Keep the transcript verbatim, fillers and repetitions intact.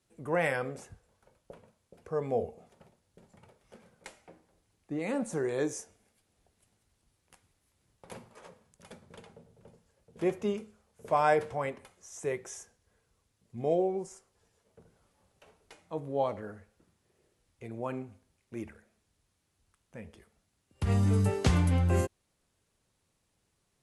grams per mole? The answer is fifty-five point six moles of water in one liter. Thank you.